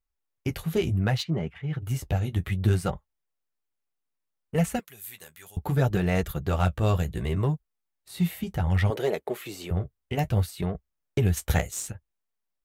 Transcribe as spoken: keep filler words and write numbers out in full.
et trouvait une machine à écrire disparue depuis deux ans. La simple vue d'un bureau couvert de lettres, de rapports et de mémos suffit à engendrer la confusion, la tension et le stress.